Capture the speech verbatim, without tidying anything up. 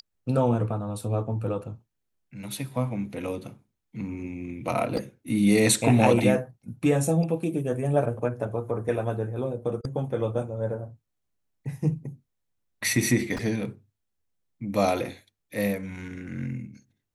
No, hermano, no se juega con pelota. No se juega con pelota. Mm, vale. Y es Eh, como Ahí ti- ya piensas un poquito y ya tienes la respuesta, pues, porque la mayoría de los deportes con pelotas, la verdad. Sí, sí, ¿qué es eso? Vale. Em,